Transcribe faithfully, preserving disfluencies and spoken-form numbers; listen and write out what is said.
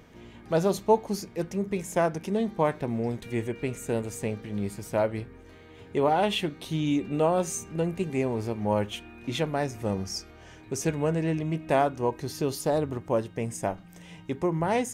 Mas aos poucos eu tenho pensado que não importa muito viver pensando sempre nisso, sabe? Eu acho que nós não entendemos a morte e jamais vamos. O ser humano ele é limitado ao que o seu cérebro pode pensar. E por mais